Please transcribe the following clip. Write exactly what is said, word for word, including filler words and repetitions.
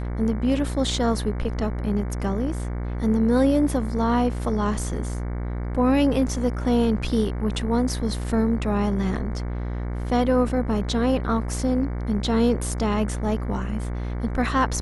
and the beautiful shells we picked up in its gullies, and the millions of live phallaces boring into the clay and peat which once was firm dry land, fed over by giant oxen and giant stags likewise, and perhaps